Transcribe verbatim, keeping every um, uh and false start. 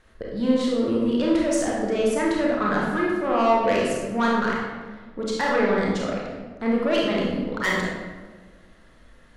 but usually the interest of the day centered on a free-for-all race of one mile, which everyone enjoyed, and a great many people entered.